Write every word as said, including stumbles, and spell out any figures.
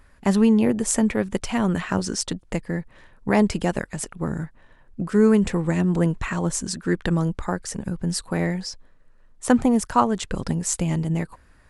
As we neared the center of the town, the houses stood thicker, ran together, as it were, grew into rambling palaces grouped among parks and open squares, something as college buildings stand in their